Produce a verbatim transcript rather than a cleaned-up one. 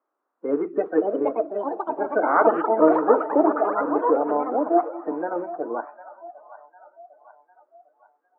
هي دي بتفرق بتفرق عدد الترانزستور اللي بتبقى موجودة في النانومتر الواحد.